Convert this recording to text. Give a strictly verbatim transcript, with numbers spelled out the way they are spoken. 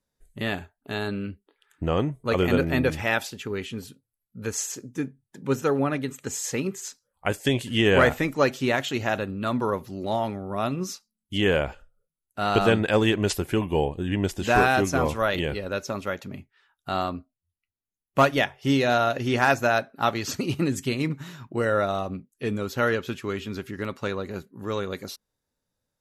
Yeah, and none like end, than... end of half situations. This did, was there one against the Saints? I think yeah. Where I think like he actually had a number of long runs. Yeah, um, but then Elliott missed the field goal. He missed the short field goal. That sounds right. Yeah. yeah, that sounds right to me. Um, but yeah, he uh, he has that obviously in his game where um, in those hurry up situations, if you're going to play like a really like a